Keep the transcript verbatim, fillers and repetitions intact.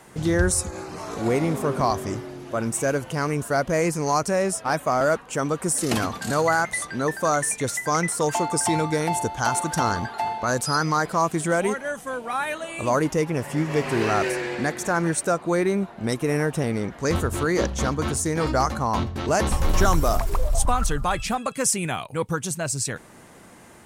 Gears, waiting for coffee. But instead of counting frappes and lattes, I fire up Chumba Casino. No apps, no fuss, just fun social casino games to pass the time. By the time my coffee's ready, Order for Riley. I've already taken a few victory laps. Next time you're stuck waiting, make it entertaining. Play for free at Chumba Casino dot com. Let's Chumba. Sponsored by Chumba Casino. No purchase necessary.